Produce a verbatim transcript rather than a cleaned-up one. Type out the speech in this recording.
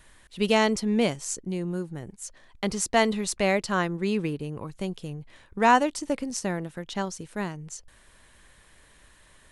She began to miss new movements, and to spend her spare time rereading or thinking, rather to the concern of her Chelsea friends.